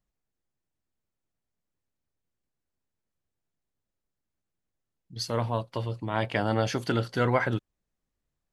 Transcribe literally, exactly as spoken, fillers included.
بصراحة اتفق معاك، يعني انا شفت الاختيار واحد